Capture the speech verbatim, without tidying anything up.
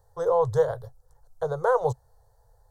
all dead, and the mammals